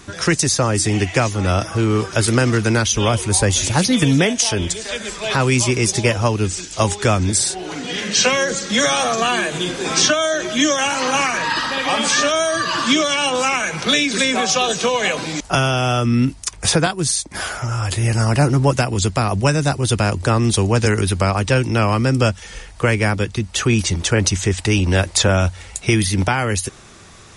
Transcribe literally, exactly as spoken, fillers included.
criticising the governor, who, as a member of the National Rifle Association, hasn't even mentioned how easy it is to get hold of, of guns. Sir, you're out of line. Sir, you're out of line. I'm sure you're out of line. Please leave this auditorium. Um... So that was, oh, you know, I don't know what that was about. Whether that was about guns or whether it was about, I don't know. I remember Greg Abbott did tweet in twenty fifteen that uh, he was embarrassed